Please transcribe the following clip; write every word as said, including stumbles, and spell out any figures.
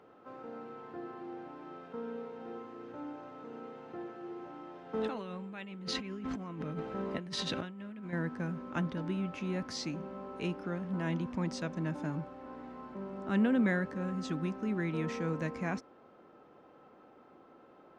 Hello, my name is Haley Palumbo, and this is Unknown America on W G X C, Acra ninety point seven F M. Unknown America is a weekly radio show that casts